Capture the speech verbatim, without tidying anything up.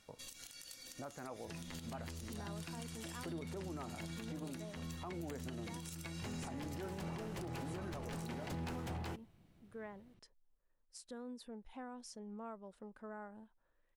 나타나고 말았습니다. 그리고 더구나 지금 한국에서는 안전 홍보 공연을 하고 있습니다. Granite, stones from Paros and marble from Carrara.